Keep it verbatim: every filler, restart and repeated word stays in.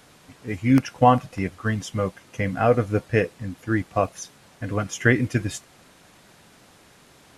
A huge quantity of green smoke came out of the pit in three puffs, and went straight into the steam.